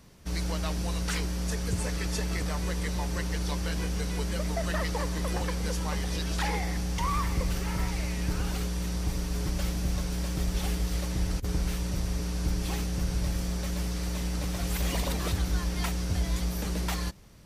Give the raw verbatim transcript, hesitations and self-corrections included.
What I want them to. Take a second, check it. I reckon my records are better than whatever record you recorded. That's why your shit is true.